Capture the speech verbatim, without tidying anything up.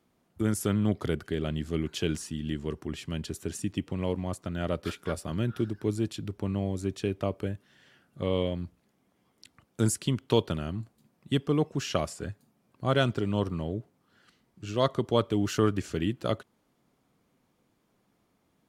însă nu cred că e la nivelul Chelsea, Liverpool și Manchester City. Până la urmă asta ne arată și clasamentul după, zece, după nouă zece etape. În schimb, Tottenham e pe locul șase, are antrenor nou, joacă poate ușor diferit.